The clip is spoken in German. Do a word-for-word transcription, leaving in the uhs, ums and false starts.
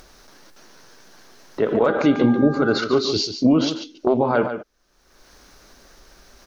Der Ort liegt am Ufer des Flusses Oust oberhalb